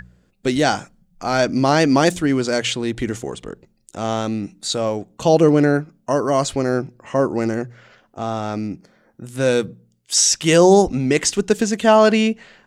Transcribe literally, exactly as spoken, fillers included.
but yeah, I, my my three was actually Peter Forsberg. Um, so Calder winner, Art Ross winner, Hart winner. Um, the skill mixed with the physicality,